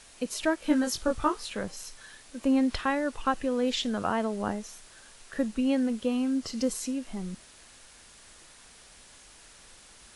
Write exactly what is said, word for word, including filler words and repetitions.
It struck him as preposterous that the entire population of Edelweiss could be in the game to deceive him.